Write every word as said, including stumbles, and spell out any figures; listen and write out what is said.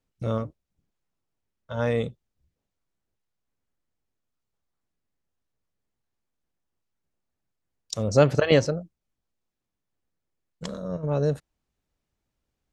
اه. اي. انا سنة في تانية سنة. آه بعدين